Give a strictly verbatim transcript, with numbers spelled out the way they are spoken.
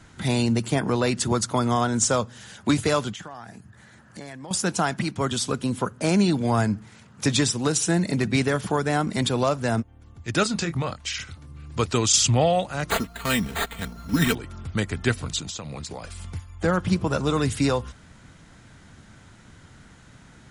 pain. They can't relate to what's going on. And so we fail to try. And most of the time, people are just looking for anyone to just listen and to be there for them and to love them. It doesn't take much, but those small acts of kindness can really make a difference in someone's life. There are people that literally feel